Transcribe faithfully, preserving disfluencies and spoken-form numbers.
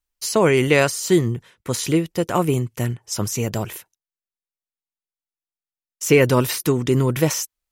sorglös syn på slutet av vintern som Sedolf. Sedolf stod i nordväst